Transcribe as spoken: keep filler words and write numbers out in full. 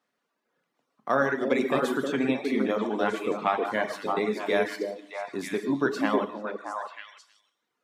All right, everybody, thanks for tuning in to Notable Nashville Podcast. Today's guest is the uber talented